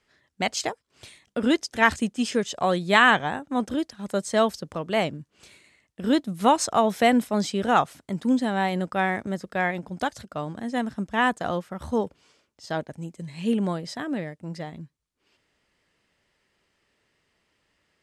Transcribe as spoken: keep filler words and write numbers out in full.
matchte. Ruud draagt die t-shirts al jaren, want Ruud had hetzelfde probleem. Ruud was al fan van Giraffe. En toen zijn wij in elkaar, met elkaar in contact gekomen en zijn we gaan praten over, goh, zou dat niet een hele mooie samenwerking zijn?